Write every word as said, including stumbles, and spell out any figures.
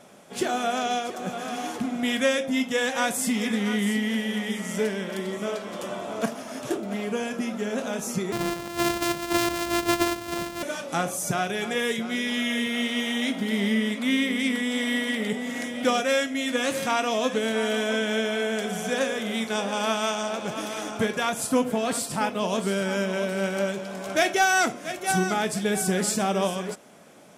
میره دیگه اسیری زینب، میره دیگه اسیر از سر نی میبینی داره میره خرابه زینب، به دست و پاش تنابه. بگم تو مجلس شراب